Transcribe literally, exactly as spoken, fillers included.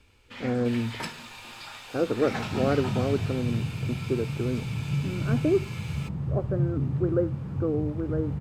And how does it work? Why do why would someone consider doing it? Mm, I think often we leave school, we leave